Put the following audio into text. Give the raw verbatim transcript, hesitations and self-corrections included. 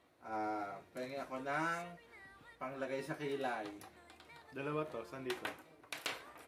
Ah, uh, pengi ako ng panglagay sa kilay. Dalawa to, saan dito?